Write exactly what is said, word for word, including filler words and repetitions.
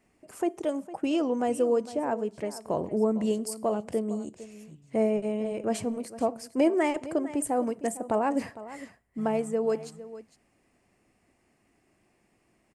Foi tranquilo, mas eu odiava ir pra escola. O ambiente escolar pra mim, é, eu achava muito tóxico. Mesmo na época eu não pensava muito nessa palavra, mas eu odiava.